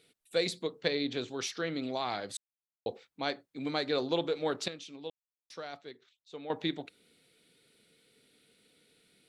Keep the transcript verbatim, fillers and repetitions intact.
Facebook page as we're streaming live. So might we might get a little bit more attention, a little traffic, so more people can